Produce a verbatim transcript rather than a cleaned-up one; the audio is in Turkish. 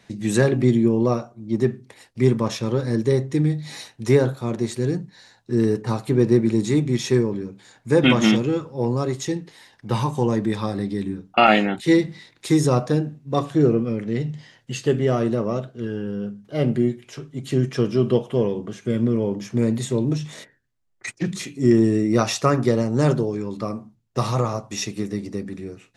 güzel bir yola gidip bir başarı elde etti mi diğer kardeşlerin e, takip edebileceği bir şey oluyor. Hı Ve hı. başarı onlar için daha kolay bir hale geliyor. Aynen. Ki ki zaten bakıyorum örneğin işte bir aile var. E, en büyük iki üç çocuğu doktor olmuş, memur olmuş, mühendis olmuş. Küçük e, yaştan gelenler de o yoldan daha rahat bir şekilde gidebiliyor.